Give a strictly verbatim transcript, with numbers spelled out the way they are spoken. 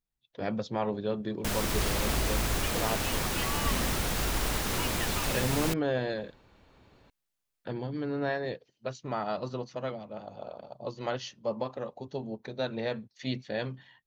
كنت بحب اسمع له فيديوهات بيقول برضه الاغاني كده مش بلعبش. المهم المهم ان انا يعني بسمع، قصدي بتفرج على، قصدي معلش ب- بقرا كتب وكده اللي هي بتفيد، فاهم؟